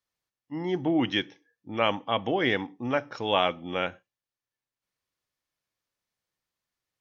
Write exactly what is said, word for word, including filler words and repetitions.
Не будет нам обоим накладно.